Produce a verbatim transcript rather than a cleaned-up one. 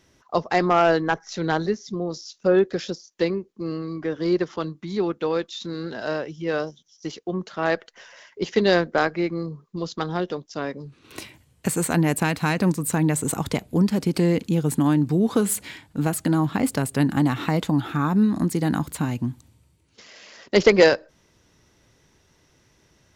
auf einmal Nationalismus, völkisches Denken, Gerede von Bio-Deutschen äh, hier sich umtreibt. Ich finde, dagegen muss man Haltung zeigen. Es ist an der Zeit, Haltung zu zeigen. Das ist auch der Untertitel Ihres neuen Buches. Was genau heißt das denn? Eine Haltung haben und sie dann auch zeigen? Ich denke,